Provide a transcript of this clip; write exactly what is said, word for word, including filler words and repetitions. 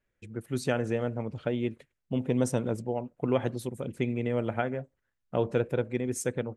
مش بفلوس يعني زي ما انت متخيل. ممكن مثلا الاسبوع كل واحد يصرف ألفين جنيه ولا حاجه، او تلات آلاف جنيه بالسكن